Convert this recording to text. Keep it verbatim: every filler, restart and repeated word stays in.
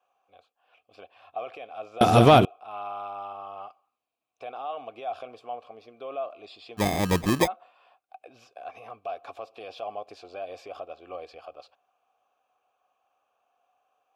אבל כן, אז אבל טן אר מגיע החל מ-שבע מאות וחמישים דולר ל-שישים דולר. אני קפצתי ישר, אמרתי שזה ה-אס אי החדש, זה לא ה-אס אי החדש.